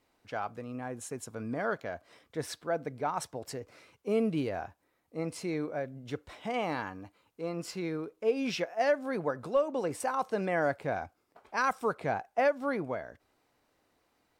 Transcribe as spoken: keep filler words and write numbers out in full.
job than the United States of America to spread the gospel to India, into uh, Japan, into Asia, everywhere, globally, South America, Africa, everywhere.